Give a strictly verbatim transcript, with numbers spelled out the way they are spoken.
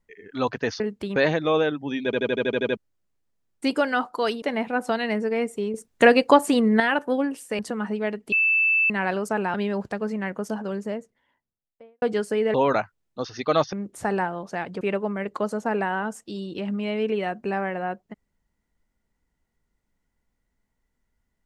Lo que te El team. es lo del budín de... Sí conozco y tenés razón en eso que decís. Creo que cocinar dulce es mucho más divertido que cocinar algo salado. A mí me gusta cocinar cosas dulces, pero yo soy del Ahora, no sé si conoces. team salado. O sea, yo quiero comer cosas saladas y es mi debilidad, la verdad.